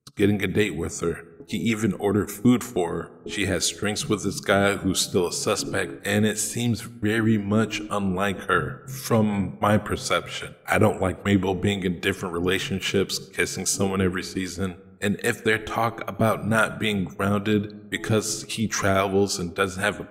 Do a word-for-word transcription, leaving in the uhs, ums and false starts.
getting a date with her. He even ordered food for her. She has drinks with this guy who's still a suspect, and it seems very much unlike her from my perception. I don't like Mabel being in different relationships, kissing someone every season. And if they talk about not being grounded because he travels and doesn't have a